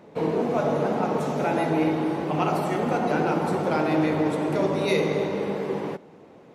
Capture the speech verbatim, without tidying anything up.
लोगों का ध्यान आकर्षित कराने में, हमारा स्वयं का ध्यान आकर्षित कराने में वो क्या होती है,